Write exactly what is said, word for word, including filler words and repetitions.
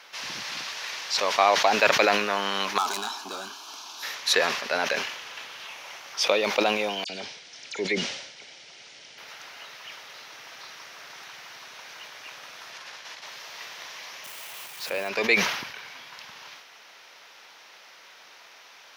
So kakapaandar pa lang ng makina doon. So yan, punta natin. So ayan pa lang yung ano, tubig. So ayan ang tubig.